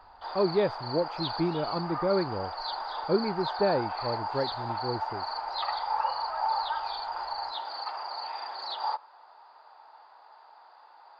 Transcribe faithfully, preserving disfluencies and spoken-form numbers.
Oh yes, what she's been undergoing of. Only this day, cried a great many voices.